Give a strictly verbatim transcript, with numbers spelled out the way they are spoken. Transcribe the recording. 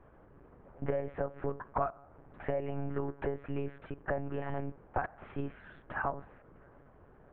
There is a food court selling Lotus Leaf Chicken behind Patsy's house.